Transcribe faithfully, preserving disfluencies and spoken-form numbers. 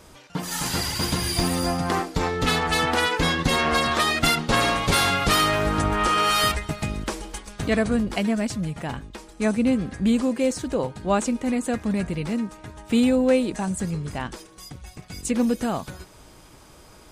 여러분 안녕하십니까? 여기는 미국의 수도 워싱턴에서 보내드리는 브이오에이 방송입니다. 지금부터